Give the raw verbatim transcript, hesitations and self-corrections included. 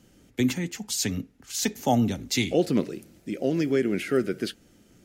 並且促成釋放人質。Ultimately, the only way to ensure that this